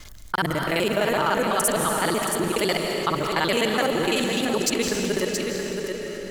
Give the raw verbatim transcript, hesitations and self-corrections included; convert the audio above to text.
அந்த டிரைவர் ஆறு மாசம் அவங்க தலையில உச்சி விட்டு